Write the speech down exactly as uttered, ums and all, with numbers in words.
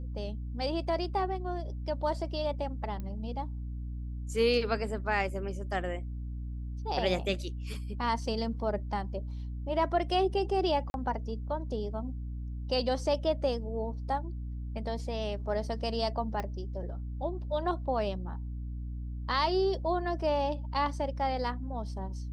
Sí. Me dijiste ahorita vengo que puede ser que llegue temprano y mira. Sí, para que sepa, se me hizo tarde. Pero ya Sí. estoy aquí. Ah, sí, lo importante. Mira, porque es que quería compartir contigo, que yo sé que te gustan, entonces por eso quería compartírtelo. Un- unos poemas. Hay uno que es acerca de las musas.